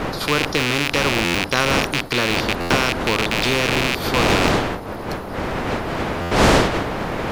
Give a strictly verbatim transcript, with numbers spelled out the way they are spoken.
fuertemente argumentada y clarificada por Jerry Fodor.